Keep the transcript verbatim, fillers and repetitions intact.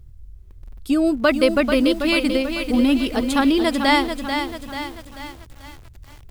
क्यों बड्डे बड्डे नहीं खेढदे, उ'नें गी अच्छा निं लगदा ऐ?